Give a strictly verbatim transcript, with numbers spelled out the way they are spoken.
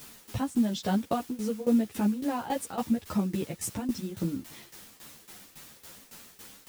passenden Standorten sowohl mit Famila als auch mit Kombi expandieren.